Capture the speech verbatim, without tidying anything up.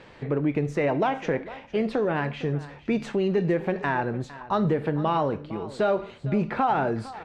but we can say electric interactions between the different atoms on different molecules. So because